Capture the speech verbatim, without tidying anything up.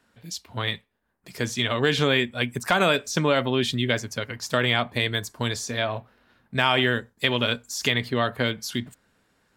at this point, because, you know, originally, like, it's kind of like similar evolution you guys have took, like starting out payments, point of sale. Now you're able to scan a Q R code, sweep